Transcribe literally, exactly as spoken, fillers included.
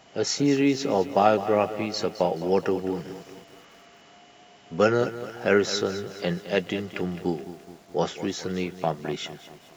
a series of biographies about Walter Woon, Bernard Harrison and Edwin Thumboo was recently published.